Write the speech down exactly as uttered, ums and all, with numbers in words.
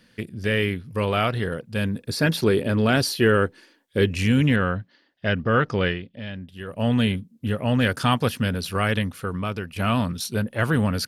they roll out here, then essentially, unless you're a junior at Berkeley and your only your only accomplishment is writing for Mother Jones, then everyone is